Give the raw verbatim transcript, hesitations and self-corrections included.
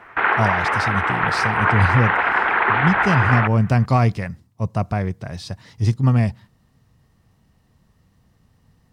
alaista siinä tiimissä. Ja tulee, että miten mä voin tämän kaiken ottaa päivittäisessä. Ja sitten kun mä menen